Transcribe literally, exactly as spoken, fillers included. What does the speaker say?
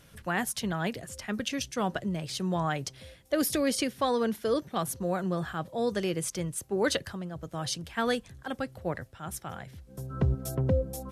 West tonight as temperatures drop nationwide. Those stories to follow in full, plus more, and we'll have all the latest in sport coming up with Oisín Kelly at about quarter past five.